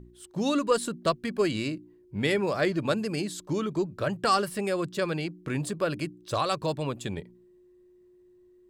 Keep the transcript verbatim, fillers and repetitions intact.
School bus తప్పిపోయి, మేము ఐదు మందిమి స్కూలుకు గంట ఆలస్యంగా వచ్చామని ప్రిన్సిపాల్కి చాలా కోపమొచ్చింది.